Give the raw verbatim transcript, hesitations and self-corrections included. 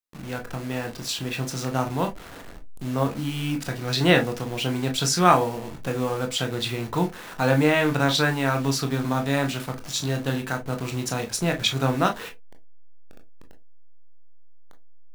jak tam miałem te trzy miesiące za darmo. No i w takim razie nie, no to może mi nie przesyłało tego lepszego dźwięku, ale miałem wrażenie albo sobie wmawiałem, że faktycznie delikatna różnica jest, nie jakaś ogromna.